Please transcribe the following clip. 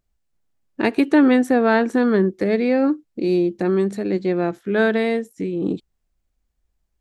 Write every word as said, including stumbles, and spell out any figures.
Aquí también se va al cementerio y también se le lleva flores y